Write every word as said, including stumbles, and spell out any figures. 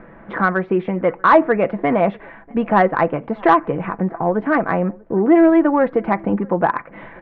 conversation that I forget to finish because I get distracted. It happens all the time. I am literally the worst at texting people back.